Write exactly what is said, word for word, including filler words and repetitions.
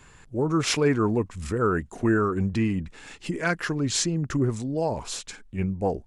Warder Slater looked very queer indeed. He actually seemed to have lost in bulk.